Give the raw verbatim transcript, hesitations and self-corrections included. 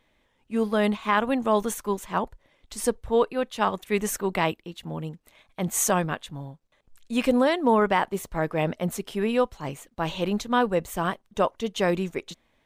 You'll learn how to enrol the school's help to support your child through the school gate each morning, and so much more. You can learn more about this program and secure your place by heading to my website, D R Jodie Richardson.